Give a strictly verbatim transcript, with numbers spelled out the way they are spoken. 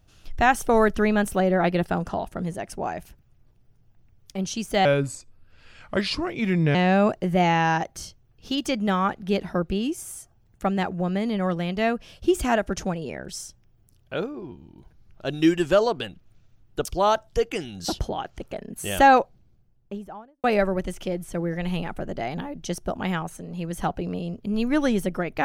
Fast forward three months later, I get a phone call from his ex-wife. And she says, I just want you to know that he did not get herpes from that woman in Orlando. He's had it for twenty years. Oh, a new development. The plot thickens. The plot thickens. Yeah. So he's on his way over with his kids, so we were going to hang out for the day. And I just built my house, and he was helping me. And he really is a great guy.